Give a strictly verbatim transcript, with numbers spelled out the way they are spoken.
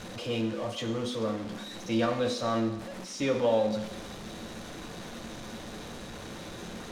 king of Jerusalem, the younger son, Theobald,